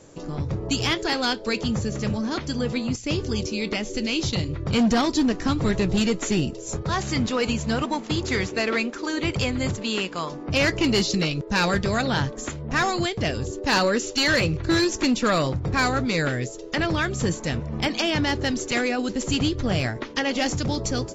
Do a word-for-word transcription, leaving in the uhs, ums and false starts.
The anti-lock braking system will help deliver you safely to your destination. Indulge in the comfort of heated seats. Plus, enjoy these notable features that are included in this vehicle: air conditioning, power door locks, power windows, power steering, cruise control, power mirrors, an alarm system, an A M F M stereo with a C D player, an adjustable tilt